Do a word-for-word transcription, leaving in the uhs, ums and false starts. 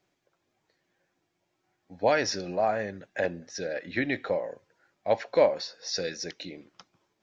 "Why the Lion and the Unicorn, of course," said the King.